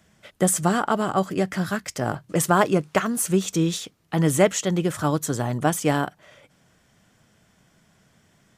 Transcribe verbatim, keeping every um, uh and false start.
Das war aber auch ihr Charakter. Es war ihr ganz wichtig, eine selbstständige Frau zu sein, was ja